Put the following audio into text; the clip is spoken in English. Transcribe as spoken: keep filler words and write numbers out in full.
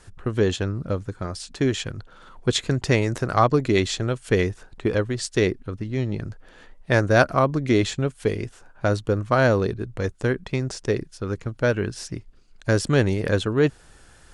provision of the Constitution, which contains an obligation of faith to every state of the Union, and that obligation of faith has been violated by thirteen states of the Confederacy, as many as originally